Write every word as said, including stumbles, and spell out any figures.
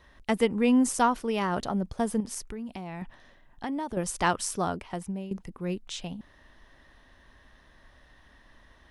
As it rings softly out on the pleasant spring air, another stout slug has made the great change.